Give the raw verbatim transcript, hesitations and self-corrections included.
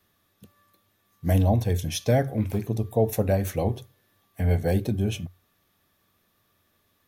Mijn land heeft een sterk ontwikkelde koopvaardijvloot en wij weten dus